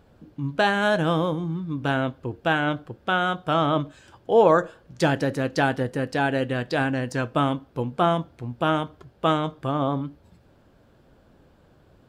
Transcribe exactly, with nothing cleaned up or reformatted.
ba-dum, bam-bum-bam-bum-bum, or da-da-da-da-da-da-da-da-da-da-da-bum-bum-bum-bum-bum-bum.